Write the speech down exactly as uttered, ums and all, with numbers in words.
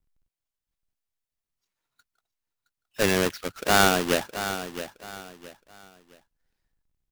En el Xbox. Ah, ya, ah, ya, ah, ya, ah, ya.